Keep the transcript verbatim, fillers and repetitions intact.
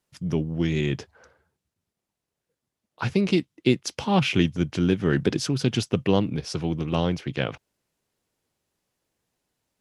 the weird. I think it it's partially the delivery, but it's also just the bluntness of all the lines we get.